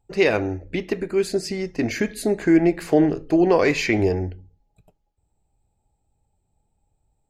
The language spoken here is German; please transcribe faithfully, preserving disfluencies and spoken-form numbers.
und Herren, bitte begrüßen Sie den Schützenkönig von Donaueschingen.